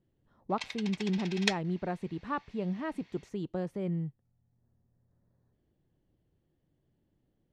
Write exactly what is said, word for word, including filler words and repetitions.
วัคซีนจีนแผ่นดินใหญ่มีประสิทธิภาพเพียง ห้าสิบจุดสี่เปอร์เซ็นต์